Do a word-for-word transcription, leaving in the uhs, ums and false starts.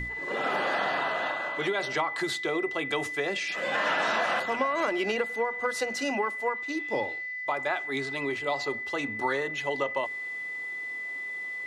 Would you ask Jacques Cousteau to play Go Fish? Come on, you need a four-person team. We're four people. By that reasoning, we should also play bridge, hold up a...